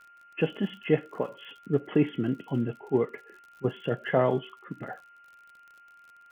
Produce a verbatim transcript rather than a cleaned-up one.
Justice Jephcott's replacement on the court was Sir Charles Cooper.